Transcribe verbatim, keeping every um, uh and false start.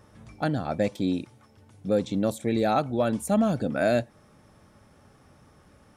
අනාවැකි. වර්ජින් ඔස්ට්‍රේලියා ගුවන් සමාගම